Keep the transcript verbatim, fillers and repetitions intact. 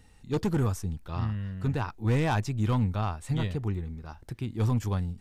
여태 그래왔으니까. 음. 근데 왜 아직 이런가 생각해 볼 예. 일입니다. 특히 여성 주관이